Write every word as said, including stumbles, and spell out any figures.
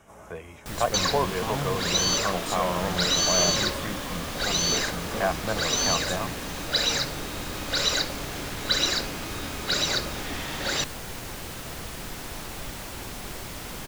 The Titan core vehicle goes in internal power only plan. Half minute countdown.